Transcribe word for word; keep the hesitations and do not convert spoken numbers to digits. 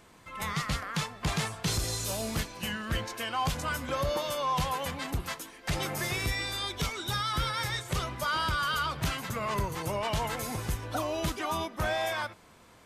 So if you reached an all-time low and you feel your life's about to blow, hold your breath.